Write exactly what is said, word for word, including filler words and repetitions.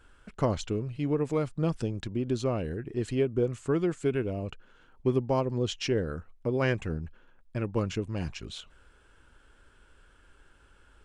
costume, he would have left nothing to be desired if he had been further fitted out with a bottomless chair, a lantern, and a bunch of matches.